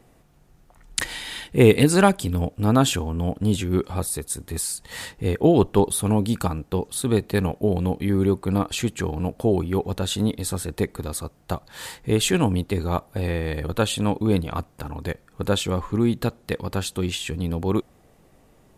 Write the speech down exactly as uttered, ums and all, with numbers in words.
えー、エズラ記のなな章のにじゅうはち節です。えー、王とその議官とすべての王の有力な首長の行為を私に得させてくださった。えー、主の御手が、えー、私の上にあったので、私は奮い立って私と一緒に登る